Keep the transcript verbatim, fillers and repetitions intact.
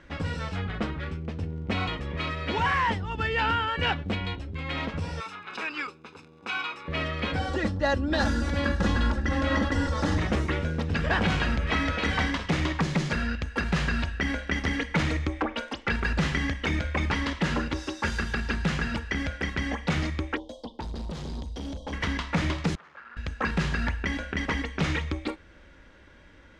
Way over yonder. Can you dig that mess?